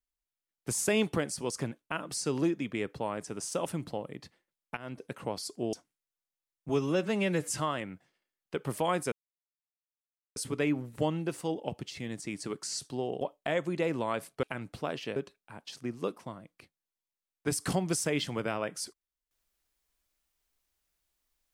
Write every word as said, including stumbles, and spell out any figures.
The same principles can absolutely be applied to the self-employed and across all. We're living in a time that provides us with a wonderful opportunity to explore what everyday life and pleasure could actually look like. This conversation with Alex